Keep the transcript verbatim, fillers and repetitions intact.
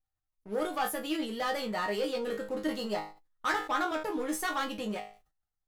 ஒரு வசதியும் இல்லாத இந்த அறையை எங்களுக்கு கொடுத்துருக்கீங்க. ஆனா பணம் மட்டும் முழுசா வாங்கிட்டீங்க.